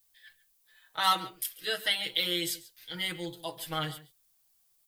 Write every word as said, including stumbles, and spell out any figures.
Um, the other thing is enabled optimized